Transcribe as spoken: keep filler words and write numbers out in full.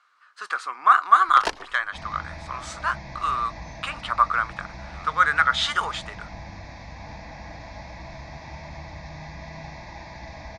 そしたらその マ, ママみたいな人がね、そのスナック兼キャバクラみたいなところでなんか指導してる。